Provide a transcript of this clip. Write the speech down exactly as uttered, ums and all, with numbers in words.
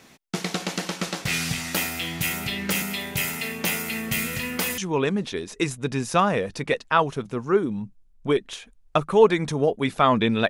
Visual images is the desire to get out of the room, which, according to what we found in